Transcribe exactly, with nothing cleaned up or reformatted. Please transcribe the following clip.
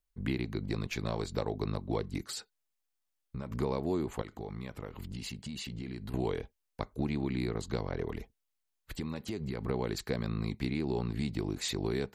берега, где начиналась дорога на Гуадикс. Над головой у Фалько метрах в десяти сидели двое, покуривали и разговаривали. В темноте, где обрывались каменные перила, он видел их силуэт